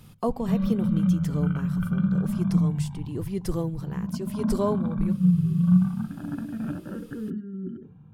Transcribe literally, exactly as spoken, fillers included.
Ook al heb je nog niet die droombaan gevonden, of je droomstudie, of je droomrelatie, of je droomhobby.